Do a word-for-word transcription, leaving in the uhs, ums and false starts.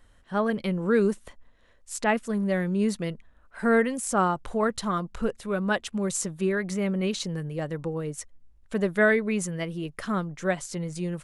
Helen and Ruth, stifling their amusement, heard and saw poor Tom put through a much more severe examination than the other boys, for the very reason that he had come dressed in his uniform.